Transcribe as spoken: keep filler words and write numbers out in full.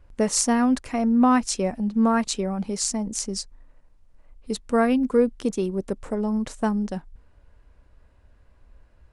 The sound came mightier and mightier on his senses. His brain grew giddy with the prolonged thunder.